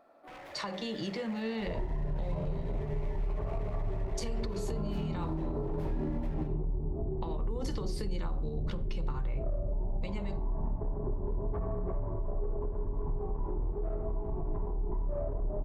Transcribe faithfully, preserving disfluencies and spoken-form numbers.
자기 이름을 어, 잭 도슨이라고 어, 로즈 도슨이라고 그렇게 말해. 왜냐면